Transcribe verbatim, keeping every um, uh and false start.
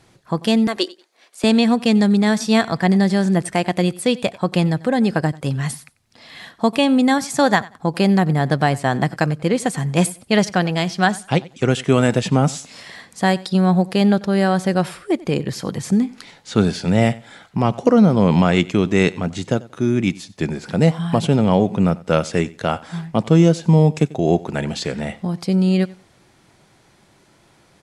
保険ナビ。生命保険の見直しやお金の上手な使い方について保険のプロに伺っています。保険見直し相談、保険ナビのアドバイザー、中亀照久さんです。よろしくお願いします。はい、よろしくお願いいたします。最近は保険の問い合わせが増えているそうですね。そうですね。まあコロナのまあ影響で、まあ、自宅率っていうんですかね、はい、まあそういうのが多くなったせいか、はい、まあ問い合わせも結構多くなりましたよね。お家にいる